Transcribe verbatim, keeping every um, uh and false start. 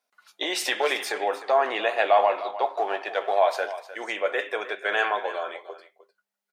Eesti politsei poolt Taani lehel avaldatud dokumentide kohaselt juhivad ettevõtet Venemaa kodanikud.